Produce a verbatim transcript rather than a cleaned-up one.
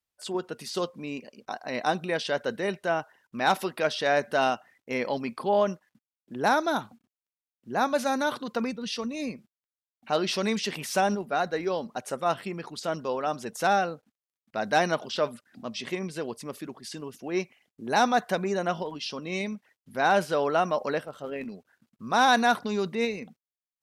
עצרו את הטיסות מאנגליה שהיה את הדלטה, מאפריקה שהיה את האומיקרון. למה? למה זה אנחנו תמיד ראשונים? הראשונים שחיסנו ועד היום, הצבא הכי מחוסן בעולם זה צה"ל, ועדיין אנחנו עכשיו ממשיכים עם זה, רוצים אפילו חיסון רפואי. למה תמיד אנחנו הראשונים, ואז העולם הולך אחרינו? מה אנחנו יודעים?